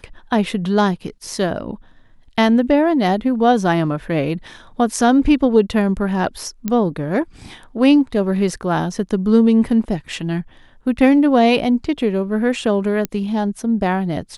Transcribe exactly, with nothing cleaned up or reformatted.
I should like it so. And the baronet, who was, I am afraid, what some people would term perhaps vulgar, winked over his glass at the blooming confectioner, who turned away and tittered over her shoulder at the handsome baronet's